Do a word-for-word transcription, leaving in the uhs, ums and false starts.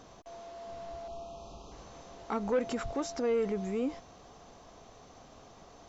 а горький вкус твоей любви?